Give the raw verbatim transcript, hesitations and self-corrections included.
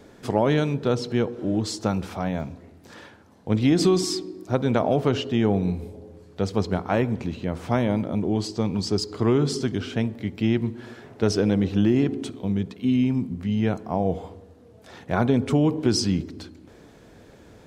freuen, dass wir Ostern feiern. Und Jesus hat in der Auferstehung, das, was wir eigentlich ja feiern an Ostern, uns das größte Geschenk gegeben, dass er nämlich lebt und mit ihm wir auch. Er hat den Tod besiegt.